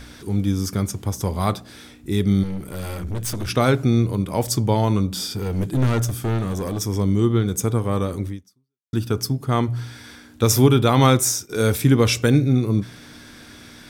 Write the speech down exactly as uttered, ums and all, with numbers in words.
um dieses ganze Pastorat eben äh, mitzugestalten und aufzubauen und äh, mit Inhalt zu füllen, also alles, was an Möbeln et cetera da irgendwie zusätzlich dazu kam. Das wurde damals äh, viel über Spenden und